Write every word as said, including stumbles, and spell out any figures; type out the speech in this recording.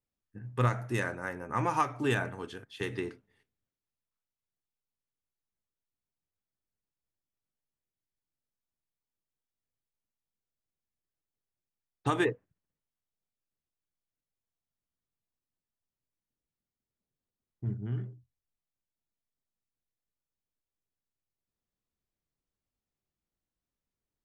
Bıraktı yani aynen. Ama haklı yani hoca. Şey değil. Tabii. Hı hı.